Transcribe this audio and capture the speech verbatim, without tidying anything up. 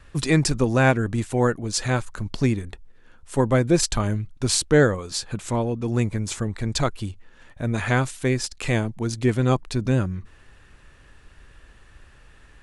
moved into the ladder before it was half completed, for by this time the Sparrows had followed the Lincolns from Kentucky, and the half-faced camp was given up to them.